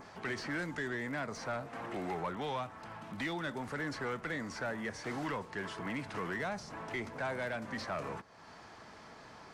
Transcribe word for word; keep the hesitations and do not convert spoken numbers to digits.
presidente de ENARSA, Hugo Balboa, dio una conferencia de prensa y aseguró que el suministro de gas está garantizado.